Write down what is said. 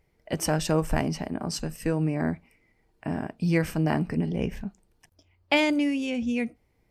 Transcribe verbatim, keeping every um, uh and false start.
Het zou zo fijn zijn als we veel meer uh, hier vandaan kunnen leven. En nu je hier